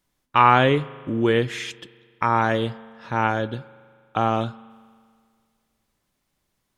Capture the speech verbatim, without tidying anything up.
I wished I had a